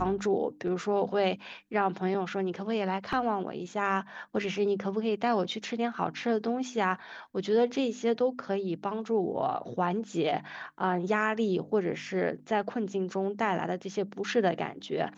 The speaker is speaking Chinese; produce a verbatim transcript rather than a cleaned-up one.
帮助。比如说我会让朋友说你可不可以来看望我一下，或者是你可不可以带我去吃点好吃的东西啊，我觉得这些都可以帮助我缓解啊、呃、压力或者是在困境中带来的这些不适的感觉。